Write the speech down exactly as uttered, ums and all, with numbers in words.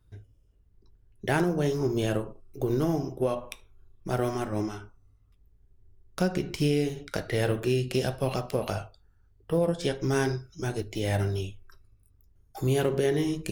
Dano weng omyero gunong gwok marom aroma ka gitye ka terogi ki apoka apoka turo cik man ma kityeroni. Omyero bene